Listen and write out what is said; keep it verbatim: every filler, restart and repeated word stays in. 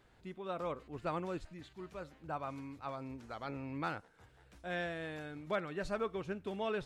tipus d'error. Us demano disculpes davant, davant, davant mana. Eh, bueno, ja sabeu que ho sento molt,